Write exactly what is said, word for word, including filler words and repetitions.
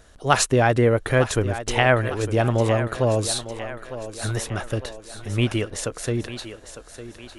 At last the idea occurred to him of tearing it with the animal's own claws, and this method immediately succeeded.